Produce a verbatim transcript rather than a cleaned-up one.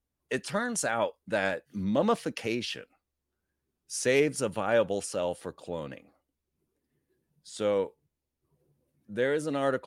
it turns out that mummification saves a viable cell for cloning. So there is an article